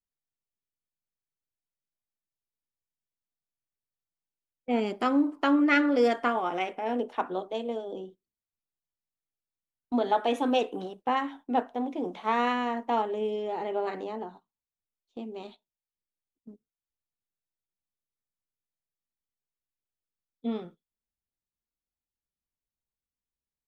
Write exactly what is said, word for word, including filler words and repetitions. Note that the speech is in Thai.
แต่ต้องต้องนั่งเรือต่ออะไรปะหรือขับรถได้เลยเหมือนเราไปเสม็ดงี้ปะแบบต้องถึงท่าต่อเรืออะไรประมาณเนี้ยเหรอใช่ไหมอืมอืม